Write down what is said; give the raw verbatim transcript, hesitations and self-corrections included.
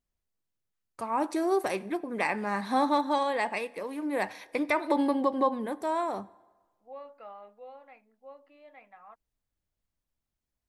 Có chứ, vậy lúc đạn mà hơ hơ hơ là phải kiểu giống như là đánh trống bum bum bum bum nữa cơ. Quơ cờ quơ này quơ kia này nọ.